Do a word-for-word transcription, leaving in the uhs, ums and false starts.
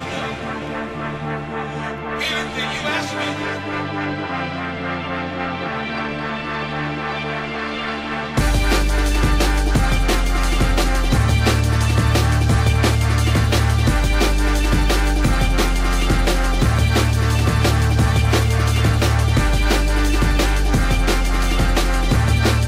Anything you ask me.